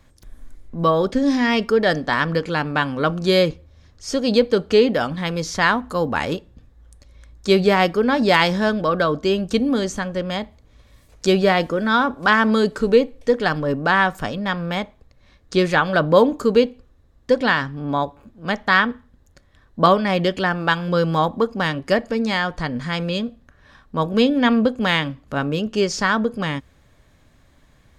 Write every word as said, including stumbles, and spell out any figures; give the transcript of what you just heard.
Bộ thứ hai của đền tạm được làm bằng lông dê. Xuất Ai Cập ký đoạn hai mươi sáu câu bảy. Chiều dài của nó dài hơn bộ đầu tiên chín mươi xăng ti mét. Chiều dài của nó ba mươi cubit, tức là mười ba phẩy năm mét. Chiều rộng là bốn cubit, tức là một mét tám. Bộ này được làm bằng mười một bức màn kết với nhau thành hai miếng. Một miếng năm bức màn và miếng kia sáu bức màn.